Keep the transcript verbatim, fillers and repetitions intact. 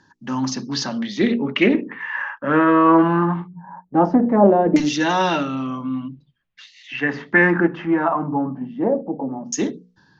Donc, c'est pour s'amuser, OK? Euh, dans ce cas-là, déjà, euh, j'espère que tu as un bon budget pour commencer.